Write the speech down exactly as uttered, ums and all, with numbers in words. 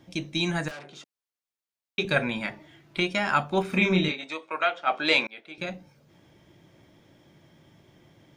कि तीन हजार की शॉपिंग करनी है, ठीक है, आपको फ्री मिलेगी जो प्रोडक्ट आप लेंगे, ठीक है।